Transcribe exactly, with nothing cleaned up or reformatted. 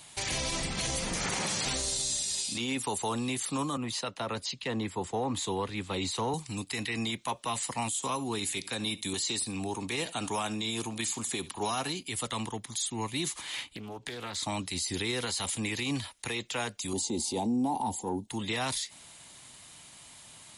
Ny vaovaon'ny finoana no isantarantsika ny vaovao amin'izao hariva izao. Notendren'ny Papa François ho hivekany diocèse-ny Morombe androany roa ambin'ny folo febroary efatra amby roapolo sy roa arivo i Mopera Saint Désiré Razafinirina, pretra diocésianina Avaho Toliary.